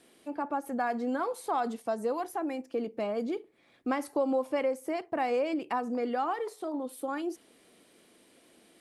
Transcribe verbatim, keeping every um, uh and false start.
tem capacidade não só de fazer o orçamento que ele pede, mas como oferecer para ele as melhores soluções